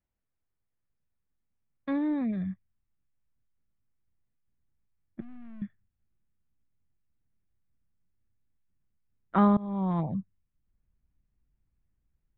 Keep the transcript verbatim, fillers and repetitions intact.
Ừm. Ừm. Ờ.